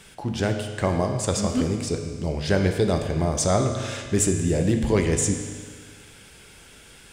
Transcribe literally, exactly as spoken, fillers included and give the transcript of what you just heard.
Beaucoup de gens qui commencent à s'entraîner, mm-hmm. qui n'ont jamais fait d'entraînement en salle, mais c'est d'y aller progressif.